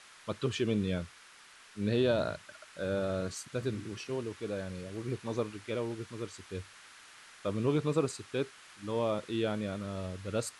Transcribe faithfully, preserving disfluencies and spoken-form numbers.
ما تتوهش مني يعني، ان هي آه، الستات والشغل وكده يعني، وجهة نظر الرجاله ووجهة نظر الستات. فمن وجهة نظر الستات اللي هو ايه يعني، انا درست